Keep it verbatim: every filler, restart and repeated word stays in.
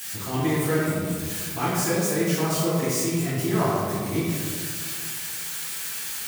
Columbia and Freddie. Mike says they trust what they see and hear on T V.